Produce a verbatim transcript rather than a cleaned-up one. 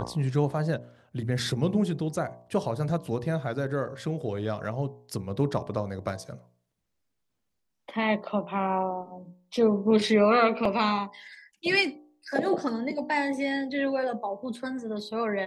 进去之后发现里面什么东西都在，就好像他昨天还在这儿生活一样，然后怎么都找不到那个半仙了。太可怕了，这个故事有点可怕，因为很有可能那个半仙就是为了保护村子的所有人，